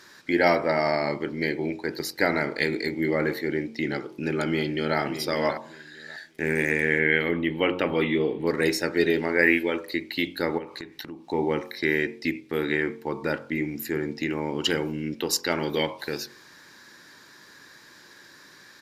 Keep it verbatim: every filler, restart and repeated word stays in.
ispirata per me, comunque Toscana e- equivale Fiorentina nella mia ignoranza, va. Eh, ogni volta voglio, vorrei sapere magari qualche chicca, qualche trucco, qualche tip che può darvi un fiorentino, cioè un toscano doc.